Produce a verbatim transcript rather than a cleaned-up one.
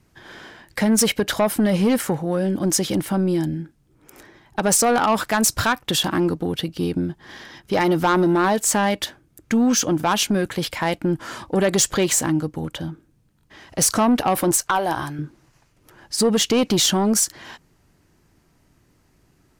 können sich Betroffene Hilfe holen und sich informieren. Aber es soll auch ganz praktische Angebote geben, wie eine warme Mahlzeit, Dusch- und Waschmöglichkeiten oder Gesprächsangebote. Es kommt auf uns alle an. So besteht die Chance,